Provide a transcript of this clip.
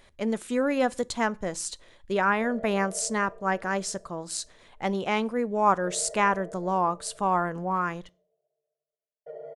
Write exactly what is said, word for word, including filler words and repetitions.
In the fury of the tempest, the iron bands snapped like icicles, and the angry waters scattered the logs far and wide.